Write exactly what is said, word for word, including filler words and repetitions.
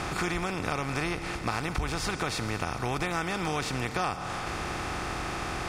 그림은 여러분들이 많이 보셨을 것입니다. 로댕하면 무엇입니까?